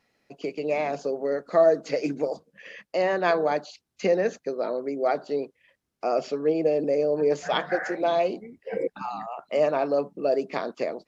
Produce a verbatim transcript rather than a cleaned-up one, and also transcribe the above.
kicking ass over a card table. And I watched tennis because I'm going to be watching uh, Serena and Naomi Osaka tonight. Uh, and I love bloody cocktails.